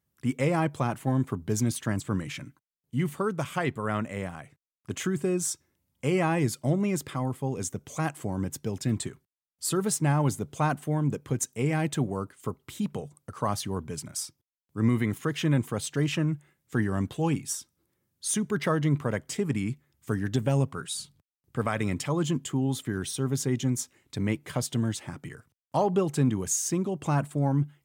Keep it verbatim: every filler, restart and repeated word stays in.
the A I platform for business transformation. You've heard the hype around A I. The truth is, A I is only as powerful as the platform it's built into. ServiceNow is the platform that puts A I to work for people across your business, removing friction and frustration for your employees, supercharging productivity for your developers, providing intelligent tools for your service agents to make customers happier. All built into a single platform